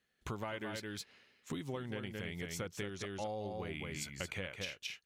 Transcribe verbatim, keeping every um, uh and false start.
Providers, if we've learned anything, it's that there's always a catch.